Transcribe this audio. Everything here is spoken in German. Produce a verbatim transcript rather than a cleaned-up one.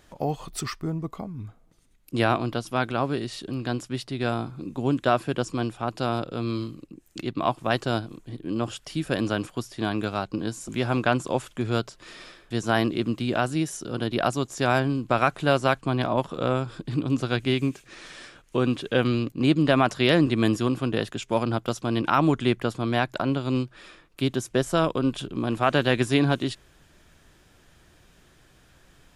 auch zu spüren bekommen. Ja, und das war, glaube ich, ein ganz wichtiger Grund dafür, dass mein Vater ähm, eben auch weiter noch tiefer in seinen Frust hineingeraten ist. Wir haben ganz oft gehört, wir seien eben die Assis oder die asozialen Barackler, sagt man ja auch äh, in unserer Gegend. Und ähm, neben der materiellen Dimension, von der ich gesprochen habe, dass man in Armut lebt, dass man merkt, anderen geht es besser. Und mein Vater, der gesehen hat, ich